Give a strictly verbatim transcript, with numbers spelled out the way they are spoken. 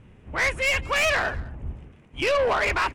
Where's the equator? You worry about